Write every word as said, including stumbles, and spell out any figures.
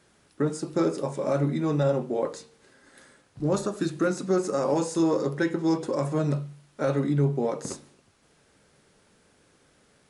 Principles of Arduino Nano board. Most of these principles are also applicable to other Arduino boards.